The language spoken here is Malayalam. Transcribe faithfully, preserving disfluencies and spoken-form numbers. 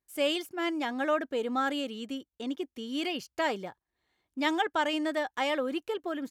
സെയിൽസ്മാൻ ഞങ്ങളോട് പെരുമാറിയ രീതി എനിക്ക് തീരെ ഇഷ്ടായില്ല. ഞങ്ങൾ പറയുന്നത് അയാൾ ഒരിക്കൽ പോലും